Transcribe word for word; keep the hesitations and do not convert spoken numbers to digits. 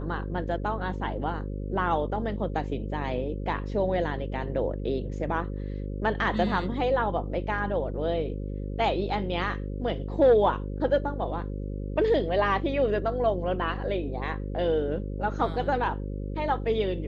อ่ะมันจะต้องอาศัยว่าเราต้องเป็นคนตัดสินใจกะช่วงเวลาในการโดดเองใช่ปะมันอาจจะทำให้เราแบบไม่กล้าโดดเว้ยแต่อีอันเนี้ยเหมือนครูอ่ะเขาจะต้องบอกว่ามันถึงเวลาที่ยูจะต้องลงแล้วนะอะไรอย่างเงี้ยเออแล้วเขาก็จะแบบให้เราไปยืน